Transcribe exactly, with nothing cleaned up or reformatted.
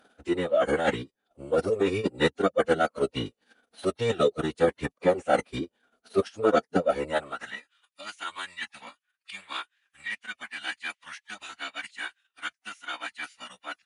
तिने वाढणारी मधुमेही नेत्रपटलाकृती सुती लोकरीच्या ठिपक्यांसारखी सूक्ष्म रक्तवाहिन्यांमधले असामान्यत्व किंवा नेत्रपटलाच्या पृष्ठभागावरच्या रक्तस्रावाच्या स्वरूपात